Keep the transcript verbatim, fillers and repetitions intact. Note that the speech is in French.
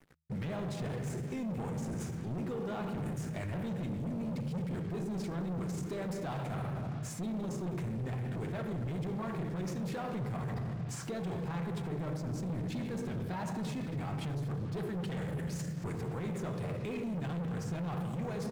Mail checks, invoices, legal documents, and everything you need to keep your business running with Stamps dot com. Seamlessly connect with every major marketplace and shopping cart. Schedule package pickups and see your cheapest and fastest shipping options from different carriers, with rates up to eighty-nine percent off U S